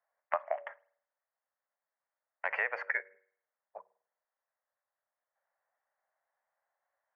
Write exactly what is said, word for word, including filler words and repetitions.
par contre. Ok, parce que